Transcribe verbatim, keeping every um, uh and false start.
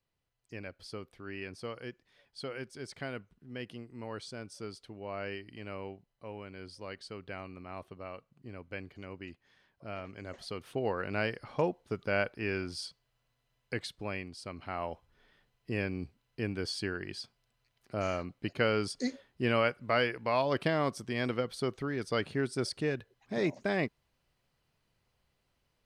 in episode three. And so it, so it's, it's kind of making more sense as to why, you know, Owen is like so down in the mouth about, you know, Ben Kenobi, um, in episode four. And I hope that that is explained somehow in, in this series. Um, because, you know, at, by, by all accounts, at the end of episode three, it's like, here's this kid. Hey, thanks.